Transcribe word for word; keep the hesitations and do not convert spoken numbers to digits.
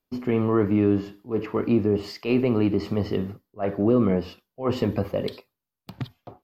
mainstream reviews which were either scathingly dismissive, like Wilmer's, or sympathetic.